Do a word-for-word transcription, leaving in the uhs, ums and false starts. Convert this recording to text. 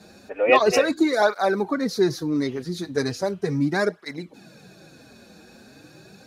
No, ¿sabés qué? A, a lo mejor ese es un ejercicio interesante, mirar películas